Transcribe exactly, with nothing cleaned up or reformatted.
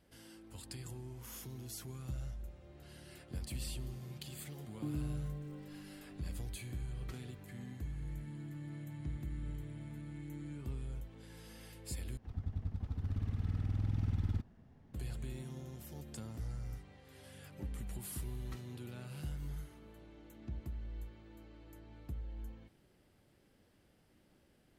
Porter au fond de soi l'intuition qui flamboie, l'aventure belle et pure, c'est le berbé enfantin au plus profond de l'âme.